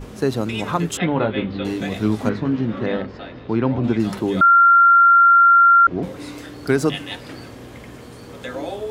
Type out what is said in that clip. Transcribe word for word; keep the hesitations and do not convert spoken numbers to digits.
세션, 뭐 함춘호라든지 뭐 들국화 손진태 뭐 이런 분들이 또 그래서